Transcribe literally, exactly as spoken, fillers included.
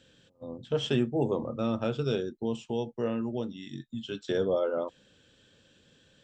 嗯，这是一部分吧，但还是得多说，不然如果你一直结巴，然后